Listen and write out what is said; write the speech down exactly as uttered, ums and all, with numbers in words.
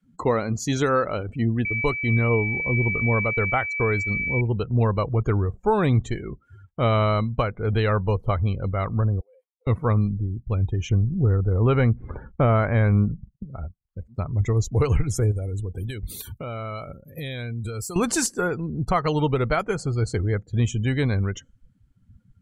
Cora and Caesar. Uh, if you read the book, you know a little bit more about their backstories and a little bit more about what they're referring to. Uh, but they are both talking about running away from the plantation where they're living. Uh, and uh, not much of a spoiler to say that is what they do. Uh, and uh, so let's just uh, talk a little bit about this. As I say, we have Tanisha Duggan and Rich